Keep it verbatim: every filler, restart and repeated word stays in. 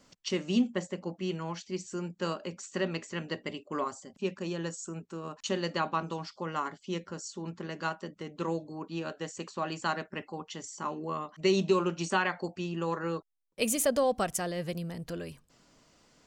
ce vin peste copiii noștri sunt extrem, extrem de periculoase. Fie că ele sunt cele de abandon școlar, fie că sunt legate de droguri, de sexualizare precoce sau de ideologizarea copiilor. Există două părți ale evenimentului.